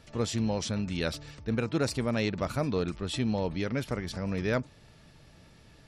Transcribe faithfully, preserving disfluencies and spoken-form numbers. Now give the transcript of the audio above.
próximos días. Temperaturas que van a ir bajando el próximo viernes, para que se hagan una idea.